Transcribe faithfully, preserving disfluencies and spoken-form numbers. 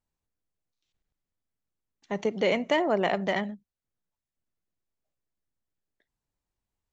هتبدأ انت ولا أبدأ انا؟